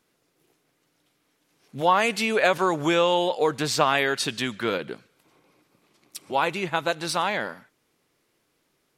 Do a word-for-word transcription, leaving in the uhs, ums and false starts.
Why do you ever will or desire to do good? Why do you have that desire?